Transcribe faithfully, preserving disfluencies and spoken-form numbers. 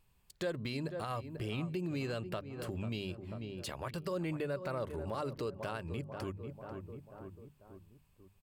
mister been ఆ painting మీదంతా తుమ్మి చెమటతో నిండిన తన రుమాలతో దాన్ని తుడి